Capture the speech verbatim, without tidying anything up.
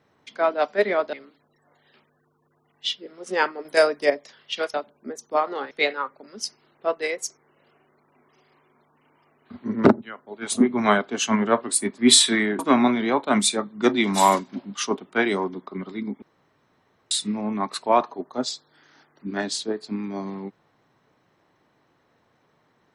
kādā periodā šim uzņēmumam deleģēt šos, mēs plānojam pienākumus. Paldies! Jā, paldies. Līgumā, ja tiešām ir aprakstīti visi. Man ir jautājums, ja gadījumā šo te periodu, kad ar līgumu nu, nāks klāt kaut kas, tad mēs veicam